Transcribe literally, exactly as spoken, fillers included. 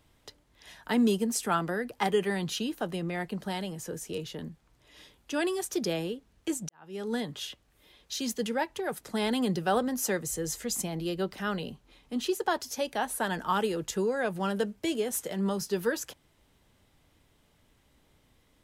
I'm Megan Stromberg, Editor-in-Chief of the American Planning Association. Joining us today is Davia Lynch. She's the Director of Planning and Development Services for San Diego County, and she's about to take us on an audio tour of one of the biggest and most diverse